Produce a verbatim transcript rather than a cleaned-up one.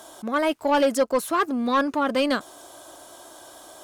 मलाई कलेजोको स्वाद मन पर्दैन।